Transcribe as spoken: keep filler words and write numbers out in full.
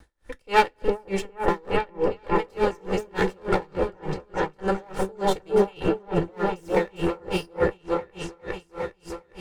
Her chaotic confusion followed, and the idea was placed in action by the and the more foolish it became, the more mysterious it became.